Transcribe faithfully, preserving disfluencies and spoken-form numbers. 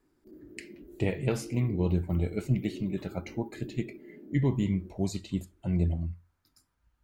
Der Erstling wurde von der öffentlichen Literaturkritik überwiegend positiv angenommen.